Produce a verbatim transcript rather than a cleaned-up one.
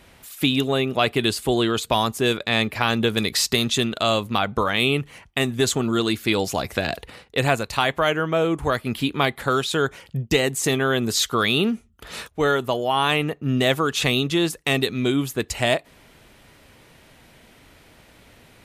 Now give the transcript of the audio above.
feeling like it is fully responsive and kind of an extension of my brain, and this one really feels like that. It has a typewriter mode where I can keep my cursor dead center in the screen, where the line never changes and it moves the text